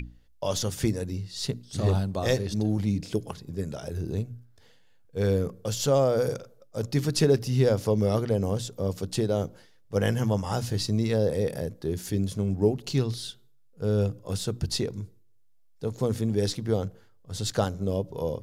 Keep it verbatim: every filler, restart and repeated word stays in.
Og så finder de simpelthen alt fest. muligt lort i den lejlighed, ikke? Øh, og, så, og det fortæller de her fra Mørkeland også, og fortæller, hvordan han var meget fascineret af at øh, finde sådan nogle roadkills, øh, og så partere dem. Der kunne han finde vaskebjørn, og så skar den op, og